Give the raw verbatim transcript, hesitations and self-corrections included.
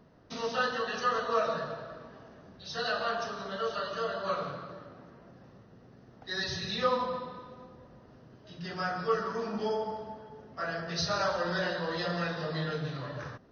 Últimos años que yo recuerde, quizá la más numerosa que yo recuerde, que decidió y que marcó el rumbo para empezar a volver al gobierno en el dos mil veintinueve.